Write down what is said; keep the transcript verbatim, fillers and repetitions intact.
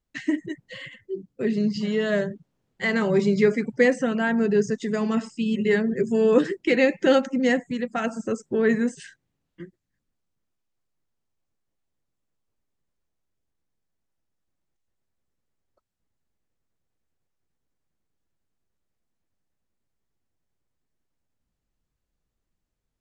Hoje em dia. É, não, hoje em dia eu fico pensando, ai meu Deus, se eu tiver uma filha, eu vou querer tanto que minha filha faça essas coisas.